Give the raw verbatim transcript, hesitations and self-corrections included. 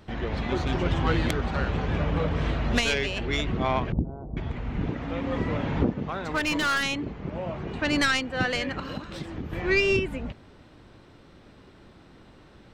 Put too much money in retirement. Maybe. So we are twenty-nine. twenty-nine, darling. Oh, it's freezing.